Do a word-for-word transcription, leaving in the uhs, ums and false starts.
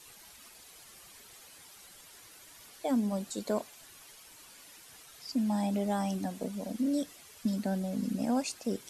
ではもう一度スマイルラインの部分ににど縫い目をしていき